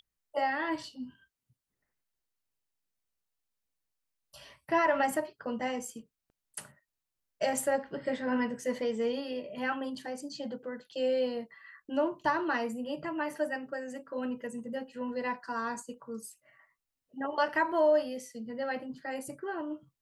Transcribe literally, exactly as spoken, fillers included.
Você acha? Cara, mas sabe o que acontece? Esse questionamento que você fez aí realmente faz sentido, porque não tá mais, ninguém tá mais fazendo coisas icônicas, entendeu? Que vão virar clássicos. Não acabou isso, entendeu? Aí tem que ficar reciclando.